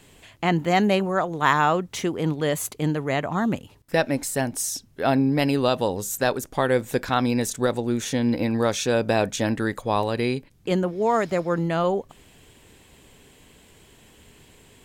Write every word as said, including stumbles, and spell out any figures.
And then they were allowed to enlist in the Red Army. That makes sense on many levels. That was part of the communist revolution in Russia about gender equality. In the war, there were no